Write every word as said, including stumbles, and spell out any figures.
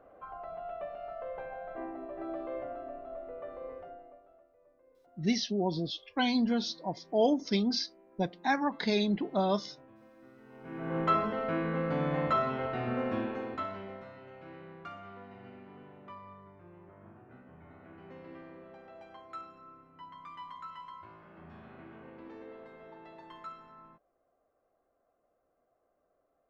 This was the strangest of all things that ever came to earth.